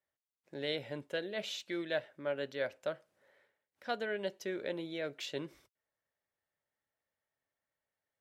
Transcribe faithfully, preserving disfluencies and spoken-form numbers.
Léithenta leithsciúla mar a deirtar, cad ar rinne tú ina dheog sin?